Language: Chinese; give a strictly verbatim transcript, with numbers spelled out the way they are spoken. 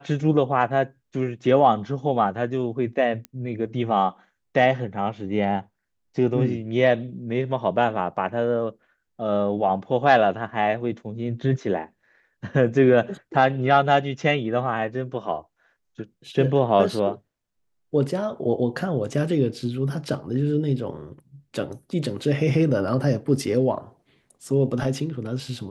蜘蛛的话，它就是结网之后嘛，它就会在那个地方待很长时间。这个东嗯。西你也没什么好办法，把它的呃网破坏了，它还会重新织起来。这个它你让它去迁移的话，还真不好，就真是，不好但是说。我家我我看我家这个蜘蛛，它长得就是那种整一整只黑黑的，然后它也不结网，所以我不太清楚它是什么